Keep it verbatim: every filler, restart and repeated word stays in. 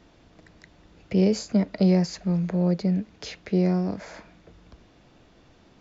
песня я свободен кипелов